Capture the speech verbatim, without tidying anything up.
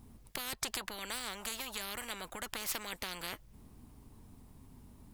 பார்ட்டிக்கு போனால் அங்கேயும் யாரும் நம்ம கூட பேச மாட்டாங்க.